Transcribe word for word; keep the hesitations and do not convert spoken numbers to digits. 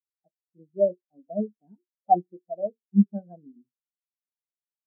Exclugeix el delta quan s'ofereix un pagament.